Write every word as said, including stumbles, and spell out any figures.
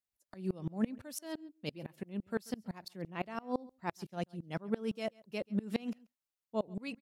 Are you a morning person, maybe an afternoon person? Perhaps you're a night owl. Perhaps you feel like you never really get, get moving. Well, re-